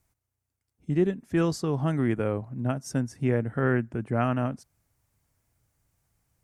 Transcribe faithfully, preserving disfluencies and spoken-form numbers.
He didn't feel so hungry, though, not since he had heard the drown-out